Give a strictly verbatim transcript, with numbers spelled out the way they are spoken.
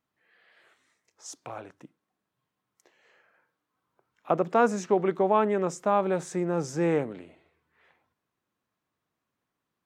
spaliti. Adaptacijsko oblikovanje nastavlja se i na Zemlji.